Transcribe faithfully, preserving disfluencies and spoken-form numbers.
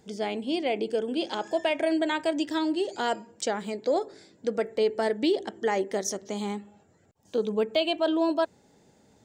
Design ही ready करूँगी, आपको pattern बनाकर दिखाऊँगी। आप चाहें तो दुपट्टे पर भी अप्लाई कर सकते हैं। तो दुपट्टे के पल्लुओं पर